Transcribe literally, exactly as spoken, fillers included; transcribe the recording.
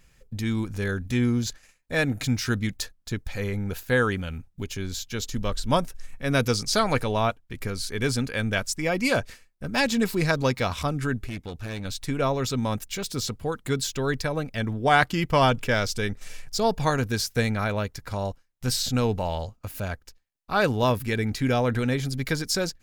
do their dues and contribute to paying the ferryman, which is just two bucks a month. And that doesn't sound like a lot because it isn't, and that's the idea. Imagine if we had like a hundred people paying us two dollars a month just to support good storytelling and wacky podcasting. It's all part of this thing I like to call the snowball effect. I love getting two dollar donations because it says,